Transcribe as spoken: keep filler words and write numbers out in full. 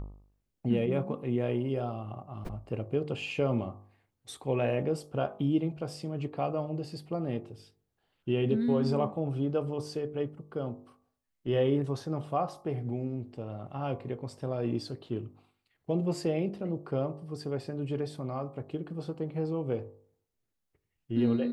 E aí, a, e aí a, a terapeuta chama os colegas para irem para cima de cada um desses planetas. E aí depois ela Hum, convida você para ir para o campo. E aí você não faz pergunta, ah, eu queria constelar isso, aquilo. Quando você entra no campo, você vai sendo direcionado para aquilo que você tem que resolver. E eu, le- hum,